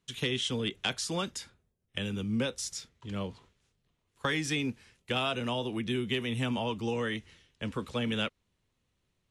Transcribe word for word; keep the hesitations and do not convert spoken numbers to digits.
educationally excellent, and in the midst, you know, praising God and all that we do, giving him all glory and proclaiming that